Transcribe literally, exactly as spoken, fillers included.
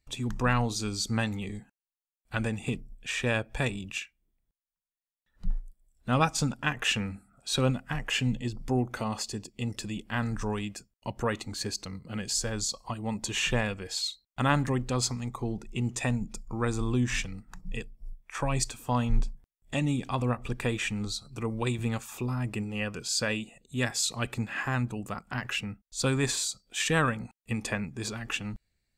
to your browser's menu and then hit Share Page. Now that's an action. So an action is broadcasted into the Android operating system and it says, I want to share this. And Android does something called intent resolution. It tries to find any other applications that are waving a flag in the air that say, yes, I can handle that action. So this sharing intent, this action,